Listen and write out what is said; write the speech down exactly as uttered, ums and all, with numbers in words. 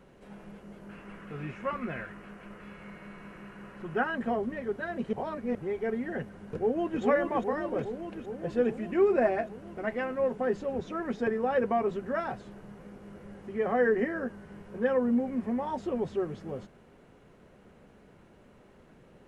Because he's from there. So Don calls me. I go, Don, he can't, he ain't got a urine. Well, we'll just hire him off our list. I said, if you do that, then I got to notify Civil Service that he lied about his address to get hired here, and that'll remove him from all Civil Service lists.